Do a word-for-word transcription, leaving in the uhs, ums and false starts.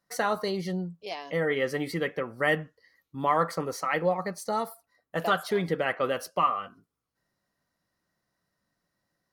South Asian yeah. areas and you see like the red marks on the sidewalk and stuff, that's, that's not chewing fun. tobacco, that's Spawn.